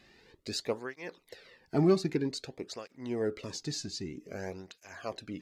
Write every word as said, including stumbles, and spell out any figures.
discovering it. And we also get into topics like neuroplasticity and how to be